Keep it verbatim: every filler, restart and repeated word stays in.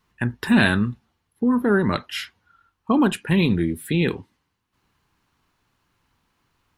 And ten for very much. How much pain do you feel?